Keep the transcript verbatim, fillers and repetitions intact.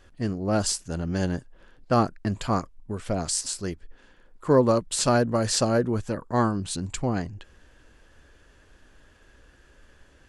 In less than a minute, Dot and Tot were fast asleep, curled up side by side with their arms entwined.